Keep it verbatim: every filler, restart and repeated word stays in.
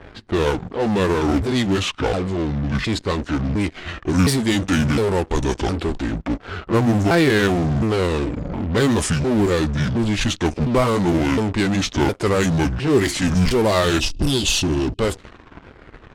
Omar Rodriguez Calvo, un musicista anche lui, residente in Europa da tanto tempo. Ramon Vai è una bella figura di musicista cubano e un pianista tra i maggiori che l'isola è spesso per